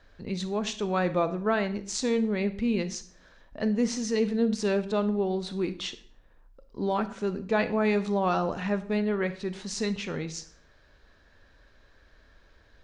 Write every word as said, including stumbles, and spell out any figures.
is washed away by the rain, it soon reappears, and this is even observed on walls which, like the Gateway of Lisle, have been erected for centuries.